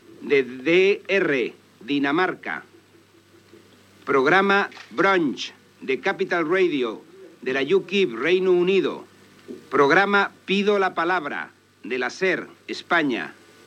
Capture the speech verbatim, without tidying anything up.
de D R, Dinamarca. Programa Brunch de Capital Radio de la U K I P, Reino Unido. Programa Pido la Palabra de la SER, España.